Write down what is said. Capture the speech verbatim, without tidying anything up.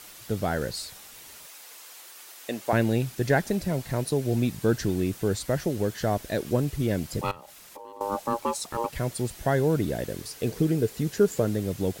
the virus. And finally, the Jacksontown Council will meet virtually for a special workshop at one p m today. Wow. Focus on the Council's priority items, including the future funding of local